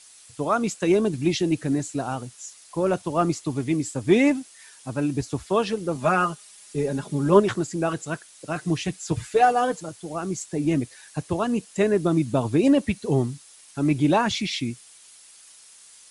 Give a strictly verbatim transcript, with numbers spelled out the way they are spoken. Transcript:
התורה מסתיימת בלי שניכנס לארץ. כל התורה מסתובבים מסביב, אבל בסופו של דבר אנחנו לא נכנסים לארץ, רק, רק משה צופה על הארץ והתורה מסתיימת. התורה ניתנת במדבר, והנה פתאום המגילה השישית,